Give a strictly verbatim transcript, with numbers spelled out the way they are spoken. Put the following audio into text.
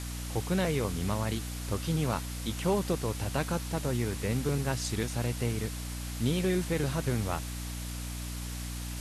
国内を見回り、時には異教徒と戦ったという伝聞が記されている。ニール・ウフェルハトゥンは